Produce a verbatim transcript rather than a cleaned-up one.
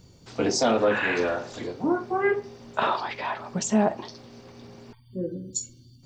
But it sounded like a, uh, like a... Oh my God, what was that?